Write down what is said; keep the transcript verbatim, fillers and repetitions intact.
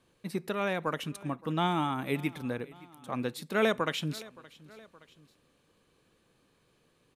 சித்ராலயா ப்ரொடக்ஷன்ஸ்க்கு மட்டும்தான் எழுதிட்டு இருந்தாரு. ஸோ அந்த சித்ராலயா ப்ரொடக்ஷன்ஸ்